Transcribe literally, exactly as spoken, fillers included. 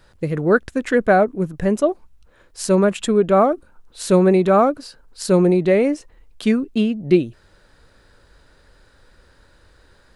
They had worked the trip out with a pencil. So much to a dog, so many dogs, so many days, Q E D.